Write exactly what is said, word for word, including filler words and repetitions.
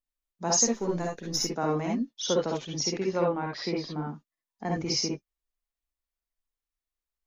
Va ser fundat principalment sota els principis del marxisme, anticipant